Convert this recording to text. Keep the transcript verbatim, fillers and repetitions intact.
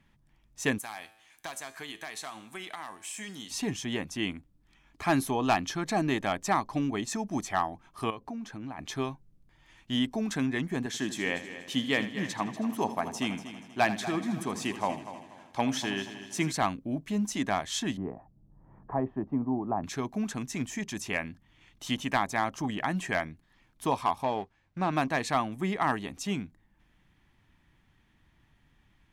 现在大家可以戴上 V R 虚拟现实眼镜，探索缆车站内的架空维修步桥和工程缆车，以工程人员的视觉体验日常工作环境、缆车运作系统，同时欣赏无边际的视野。开始进入缆车工程禁区之前，提提大家注意安全，坐好后慢慢戴上 V R 眼镜。